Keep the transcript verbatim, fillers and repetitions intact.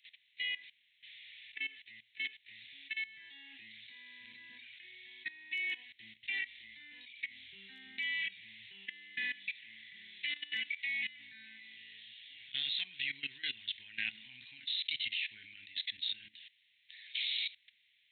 Some of you will realise by now that I'm quite skittish where money's concerned.